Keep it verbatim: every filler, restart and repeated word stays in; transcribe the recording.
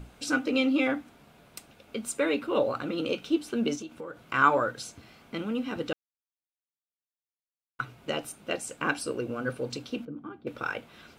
something in here, it's very cool. I mean, it keeps them busy for hours. And when you have a dog, that's that's absolutely wonderful to keep them occupied.